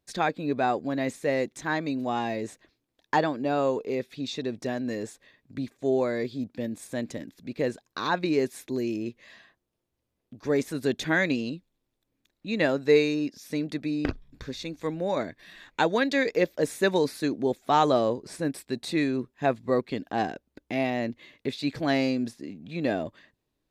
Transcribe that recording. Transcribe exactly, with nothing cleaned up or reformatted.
talking about when I said timing-wise, I don't know if he should have done this before he'd been sentenced, because obviously Grace's attorney, you know, they seem to be pushing for more. I wonder if a civil suit will follow since the two have broken up, and if she claims, you know,